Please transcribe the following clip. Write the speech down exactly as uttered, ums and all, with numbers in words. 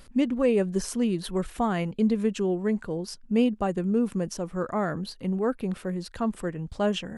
Midway of the sleeves were fine, individual wrinkles made by the movements of her arms in working for his comfort and pleasure.